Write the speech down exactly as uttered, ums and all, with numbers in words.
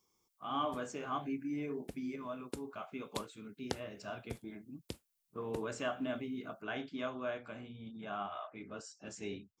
हाँ वैसे हाँ बीबीए बीए वालों को काफी अपॉर्चुनिटी है एचआर के फील्ड में। तो वैसे आपने अभी अप्लाई किया हुआ है कहीं या अभी बस ऐसे ही?